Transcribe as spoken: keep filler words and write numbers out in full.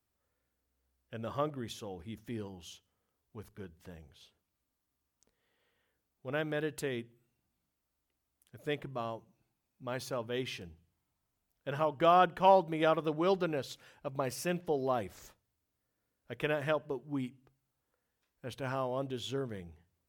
And the hungry soul he fills with good things. When I meditate, I think about my salvation and how God called me out of the wilderness of my sinful life. I cannot help but weep as to how undeserving